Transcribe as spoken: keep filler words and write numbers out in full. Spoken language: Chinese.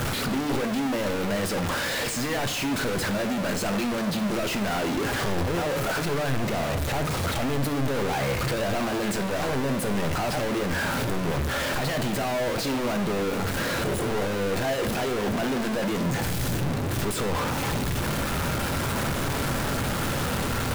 灵魂已经没有了那一种，直接要躯壳躺在地板上，灵魂已经不知道去哪里了。哦，而且我很屌哎，他团练最近都有来哎，对啊，他蛮认真的，他很认真哎，他要操练，真的。他现在体操进步蛮多的，我他他有蛮认真在练的，不错。